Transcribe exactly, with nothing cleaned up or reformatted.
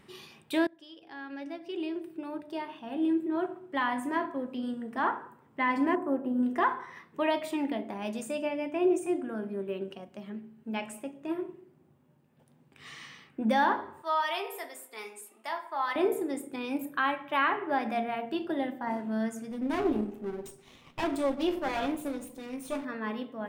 जो कि मतलब कि लिम्फ नोड क्या है, लिम्फ नोड प्लाज्मा प्रोटीन का प्लाज्मा प्रोटीन का प्रोडक्शन करता है, जिसे क्या कहते हैं, जिसे ग्लोब्यूलिन कहते हैं। नेक्स्ट देखते हैं, the foreign substance the foreign substance are trapped by the reticular fibres with in the lymph nodes. अब जो भी फॉरेन सब्सटेंस जो हमारी बॉडी